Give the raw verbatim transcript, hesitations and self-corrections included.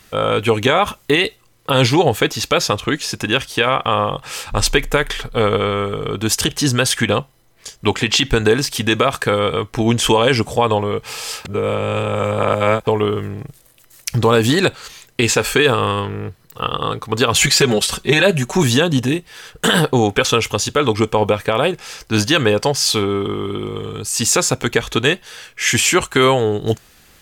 euh, du regard, et un jour, en fait, il se passe un truc, c'est-à-dire qu'il y a un, un spectacle euh, de striptease masculin, donc les Chippendales qui débarquent euh, pour une soirée, je crois, dans le, euh, dans le, dans la ville, et ça fait un, un, comment dire, un succès monstre. Et là, du coup, vient l'idée au personnage principal, donc joué par Robert Carlyle, de se dire, mais attends, ce, si ça, ça peut cartonner, je suis sûr qu'on on